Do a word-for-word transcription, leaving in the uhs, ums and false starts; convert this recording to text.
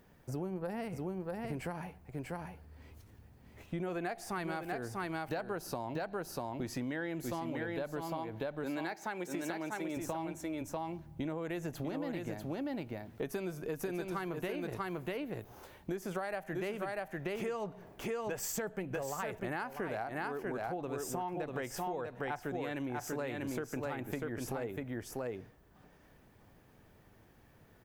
The wind, hey, the wind, hey, I can try, I can try. You know, the next time, you know, after, the next time after Deborah's song, Deborah's song, we see Miriam's song, we see Deborah's song, we have Deborah's song. And the next time we see someone singing song, singing song, you know who it is? It's women again. It's women again. It's in the it's in the time of David. In the time of David. This is right after David. Right after David killed killed the serpent Goliath. And after that, and after that, we're told of a song that breaks forth after the enemy is slain, the serpentine figure slave.